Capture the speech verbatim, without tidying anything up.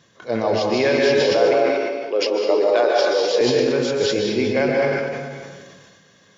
En els dies, l'horari, les localitats i els centres que s'indiquen